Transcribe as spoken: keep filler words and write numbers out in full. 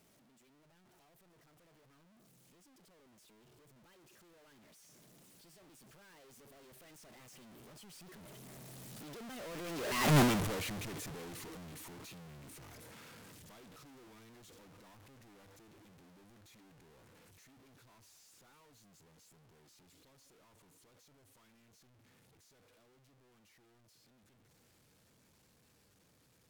been dreaming about, all from the comfort of your home? Isn't a total mystery with Bite Clear Aligners. Just don't be surprised if all your friends start asking, what's your secret? Begin by ordering your at-home impression kit today for only fourteen ninety-five. Bite Clear Aligners are doctor-directed and delivered to your door. Treatment costs thousands less than braces, plus they offer flexible financing, accept eligible insurance, and you can